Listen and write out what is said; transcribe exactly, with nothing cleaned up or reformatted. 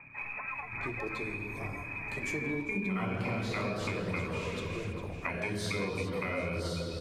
people to uh, contribute. I can't stop saying it's critical. I did so because